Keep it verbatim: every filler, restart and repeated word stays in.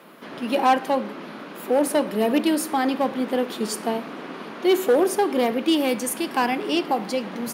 क्योंकि earth of force of gravity उस पानी को अपनी तरफ खींचता है। तो ये फोर्स ऑफ ग्रेविटी है जिसके कारण एक ऑब्जेक्ट दूसरे